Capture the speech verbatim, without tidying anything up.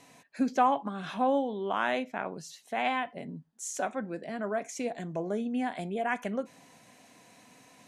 who thought my whole life I was fat and suffered with anorexia and bulimia, and yet I can look